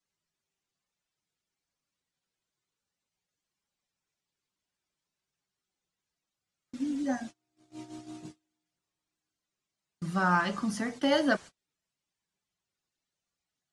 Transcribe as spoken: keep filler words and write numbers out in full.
Vai, com certeza.